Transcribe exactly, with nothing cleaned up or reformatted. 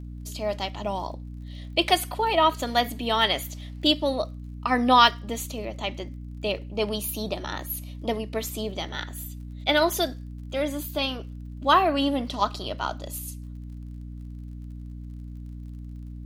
stereotype at all. Because quite often, let's be honest, people are not the stereotype that they that we see them as, that we perceive them as. And also, there's this thing, why are we even talking about this?